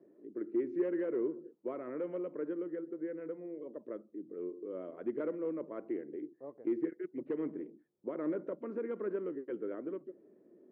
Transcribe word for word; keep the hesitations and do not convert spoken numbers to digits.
ఇప్పుడు కేసీఆర్ గారు వారు అనడం వల్ల ప్రజల్లోకి వెళ్తుంది అనడము ఒక ఇప్పుడు అధికారంలో ఉన్న పార్టీ అండి. కేసీఆర్ గారు ముఖ్యమంత్రి, వారు అన్నది తప్పనిసరిగా ప్రజల్లోకి వెళ్తుంది. అందులో